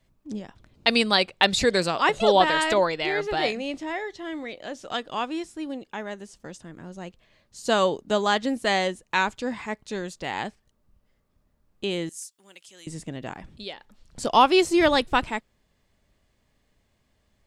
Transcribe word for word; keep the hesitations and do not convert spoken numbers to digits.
Yeah. I mean, like, I'm sure there's a I whole other story there. Here's but the, thing. the entire time, re- like, obviously, when I read this the first time, I was like, so the legend says after Hector's death is when Achilles is going to die. Yeah. So obviously, you're like, fuck Hector.